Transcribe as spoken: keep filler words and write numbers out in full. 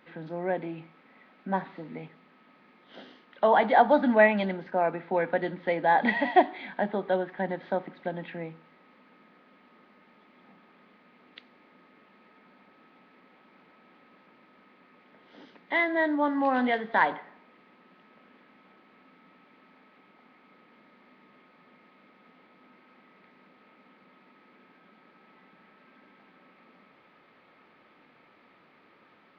already massively. Oh, I, d I wasn't wearing any mascara before, if I didn't say that. I thought that was kind of self-explanatory. And then one more on the other side.